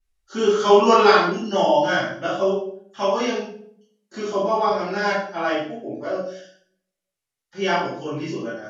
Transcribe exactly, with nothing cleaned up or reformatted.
คือเขาลวนลามรุ่นน้องอะแล้วเขาเขาก็ยังคือเขามาวางอำนาจอะไรพวกผมก็พยายามอดทนที่สุดแล้วนะ